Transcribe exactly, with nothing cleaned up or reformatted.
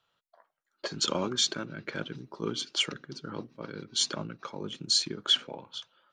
Since Augustana Academy closed, its records are held by Augustana College in Sioux Falls.